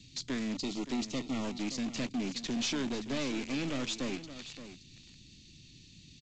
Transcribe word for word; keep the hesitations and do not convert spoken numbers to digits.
experiences with these technologies and techniques to ensure that they and our state